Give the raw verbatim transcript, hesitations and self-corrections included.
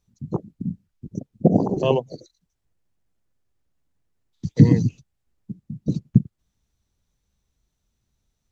طبعا. مم.